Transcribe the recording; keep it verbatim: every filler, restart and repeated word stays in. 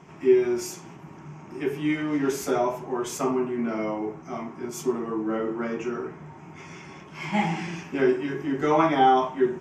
is if you yourself or someone you know um, is sort of a road rager. You know, you're, you're going out, you're